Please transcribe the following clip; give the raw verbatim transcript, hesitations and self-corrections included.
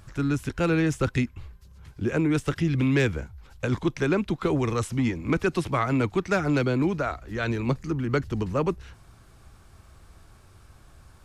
الاستقالة لا يستقيل، لأنه يستقيل من ماذا؟ الكتلة لم تكون رسميا. متى تصبح عندنا كتلة؟ عندما نودع يعني المطلب اللي بكتب بالضبط